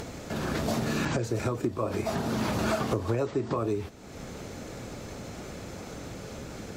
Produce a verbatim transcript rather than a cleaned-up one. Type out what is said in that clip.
has a healthy body. A healthy body